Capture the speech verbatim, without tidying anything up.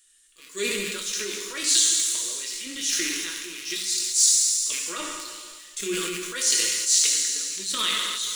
A great industrial crisis would follow as industry would have to adjust abrupt to an unprecedented standard of desires.